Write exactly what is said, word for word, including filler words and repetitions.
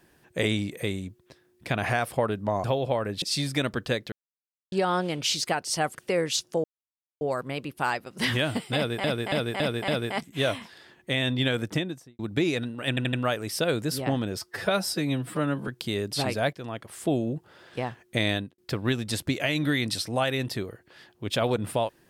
a a kind of half-hearted mom, wholehearted. She's going to protect her. Young, and she's got several. There's four, four, maybe five of them. Yeah, yeah, they, yeah, they, yeah, they, yeah, they, yeah, they, yeah. And, you know, the tendency would be, and and, and rightly so, this yeah. woman is cussing in front of her kids. Right. She's acting like a fool. Yeah. And to really just be angry and just light into her, which I wouldn't fault.